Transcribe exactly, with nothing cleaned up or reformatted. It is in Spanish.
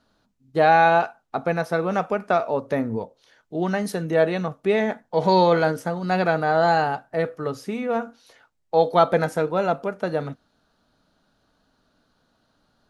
Ya apenas salgo en la puerta o tengo una incendiaria en los pies o lanzan una granada explosiva o cu- apenas salgo de la puerta ya me...